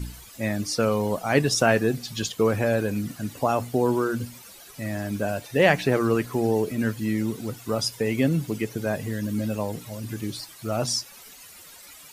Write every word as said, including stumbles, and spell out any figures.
And so I decided to just go ahead and, and plow forward. And uh, today I actually have a really cool interview with Russ Fagan. We'll get to that here in a minute. I'll, I'll introduce Russ.